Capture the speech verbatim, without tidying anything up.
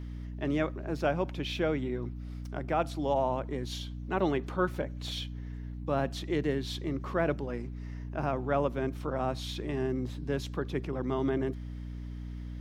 And yet, as I hope to show you, uh, God's law is not only perfect, but it is incredibly uh, relevant for us in this particular moment. And